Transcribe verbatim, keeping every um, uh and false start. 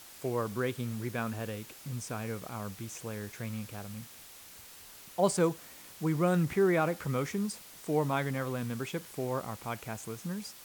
for breaking Rebound Headache inside of our Beast Slayer Training Academy. Also, we run periodic promotions for Migrant Neverland membership for our podcast listeners.